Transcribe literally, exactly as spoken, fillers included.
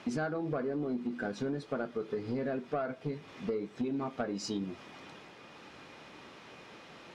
Realizaron varias modificaciones para proteger al parque del clima parisino.